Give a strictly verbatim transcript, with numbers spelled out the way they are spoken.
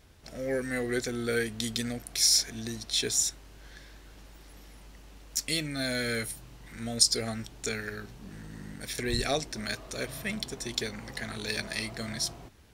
Ormeolet eller Giginox Leeches. In uh, Monster Hunter three Ultimate, I think that he can kind of lay an egg on his